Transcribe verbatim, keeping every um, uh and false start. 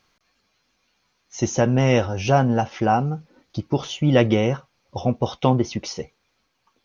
C'est sa mère Jeanne Laflamme qui poursuit la guerre, remportant des succès.